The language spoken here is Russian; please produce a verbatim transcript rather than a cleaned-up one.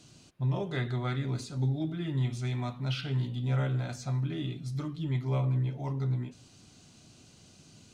Многое говорилось об углублении взаимоотношений Генеральной Ассамблеи с другими главными органами